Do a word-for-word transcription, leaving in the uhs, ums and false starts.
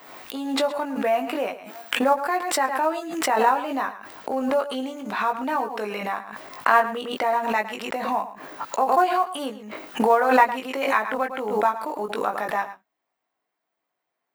ᱤᱧ ᱡᱚᱠᱷᱚᱱ ᱵᱮᱝᱠ ᱨᱮ ᱞᱚᱠᱟᱨ ᱪᱟᱠᱟᱣᱤᱧ ᱪᱟᱞᱟᱣ ᱞᱮᱱᱟ ᱩᱱᱫᱚ ᱤᱧᱤᱧ ᱵᱷᱟᱵᱽᱱᱟ ᱩᱛᱟᱹᱨ ᱞᱮᱱᱟ ᱟᱨ ᱢᱤᱫ ᱴᱟᱲᱟᱝ ᱞᱟᱹᱜᱤᱫ ᱛᱮᱦᱚᱸ ᱚᱠᱚᱭ ᱦᱚᱸ ᱤᱧ ᱜᱚᱲᱚ ᱞᱟᱹᱜᱤᱫ ᱛᱮ ᱟᱴᱩ ᱯᱟᱴᱩ ᱵᱟᱠᱚ ᱩᱫᱩᱜ ᱟᱠᱟᱫᱟ।